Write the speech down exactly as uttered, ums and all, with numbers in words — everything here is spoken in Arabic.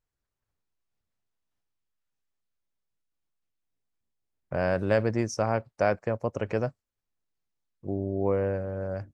اللعبة دي الصراحة كنت قاعد فيها فترة كده، و